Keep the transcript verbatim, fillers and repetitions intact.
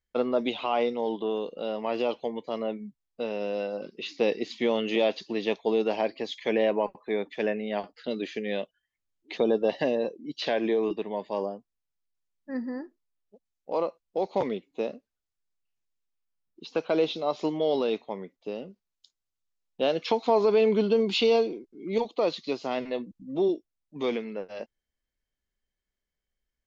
bir hain olduğu, e, Macar komutanı e, işte ispiyoncuyu açıklayacak oluyor da herkes köleye bakıyor. Kölenin yaptığını düşünüyor. Köle de içerliyor bu duruma falan. Hı hı. O, o komikti. İşte Kaleş'in asılma olayı komikti. Yani çok fazla benim güldüğüm bir şey yoktu açıkçası hani bu bölümde.